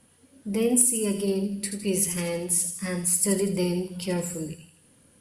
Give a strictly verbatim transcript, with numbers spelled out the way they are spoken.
Then she again took his hands and studied them carefully.